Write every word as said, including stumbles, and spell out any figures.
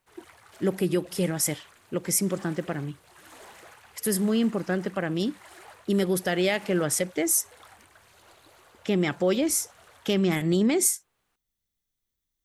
lo que yo quiero hacer, lo que es importante para mí. Esto es muy importante para mí y me gustaría que lo aceptes, que me apoyes, que me animes